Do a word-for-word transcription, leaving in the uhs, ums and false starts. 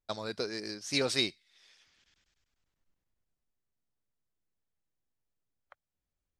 digamos, de to- de- sí o sí.